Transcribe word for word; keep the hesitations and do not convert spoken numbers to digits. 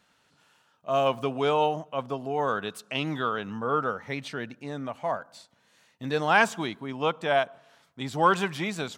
of the will of the Lord. It's anger and murder, hatred in the hearts. And then last week we looked at these words of Jesus